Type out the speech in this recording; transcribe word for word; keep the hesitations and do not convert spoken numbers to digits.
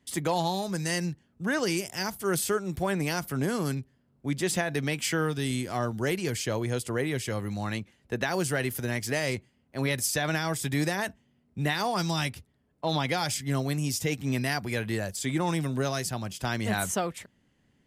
to go home. And then really after a certain point in the afternoon, we just had to make sure the our radio show, we host a radio show every morning, that that was ready for the next day. And we had seven hours to do that. Now I'm like, oh my gosh, you know, when he's taking a nap, we got to do that. So you don't even realize how much time you That's have. That's so true.